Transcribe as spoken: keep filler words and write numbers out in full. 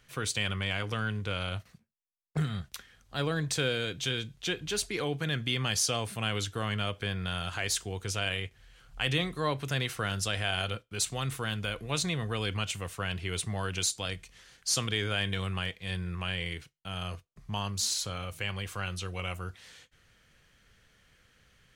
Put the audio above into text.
first anime, I learned uh, I learned to j- j- just be open and be myself when I was growing up in uh, high school, because I I didn't grow up with any friends. I had this one friend that wasn't even really much of a friend. He was more just like somebody that I knew in my in my uh, mom's uh, family friends or whatever.